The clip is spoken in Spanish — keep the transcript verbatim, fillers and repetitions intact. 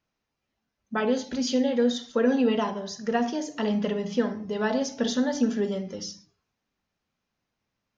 Varios prisioneros fueron liberados gracias a la intervención de varias personas influyentes.